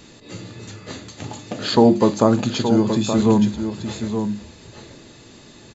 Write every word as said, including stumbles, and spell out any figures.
шоу пацанки четвертый сезон